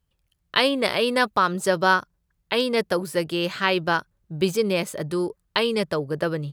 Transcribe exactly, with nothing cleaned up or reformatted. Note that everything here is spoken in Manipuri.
ꯑꯩꯅ ꯑꯩꯅ ꯄꯥꯝꯖꯕ, ꯑꯩꯅ ꯇꯧꯖꯒꯦ ꯍꯥꯏꯕ ꯕꯤꯖꯤꯅꯦꯁ ꯑꯗꯨ ꯑꯩꯅ ꯇꯧꯒꯗꯕꯅꯤ꯫